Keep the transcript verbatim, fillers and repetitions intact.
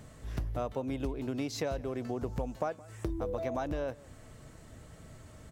uh, Pemilu Indonesia dua ribu dua puluh empat, uh, bagaimana